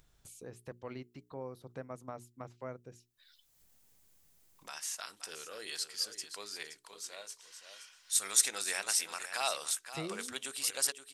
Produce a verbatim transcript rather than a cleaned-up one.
este, políticos o temas más, más fuertes. Bastante, bro, y es que esos tipos de cosas son los que nos dejan así marcados. ¿Sí? Por ejemplo, yo quisiera hacer